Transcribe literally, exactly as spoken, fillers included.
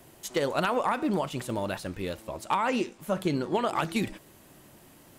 still, and I, I've been watching some old S M P Earth V O Ds. I fucking want to, I, dude,